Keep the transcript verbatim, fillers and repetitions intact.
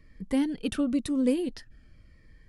then it will be too late.